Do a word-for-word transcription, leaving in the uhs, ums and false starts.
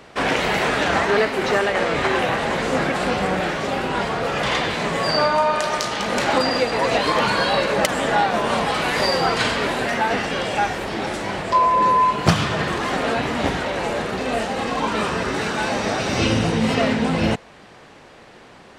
No le escuché a la grabación.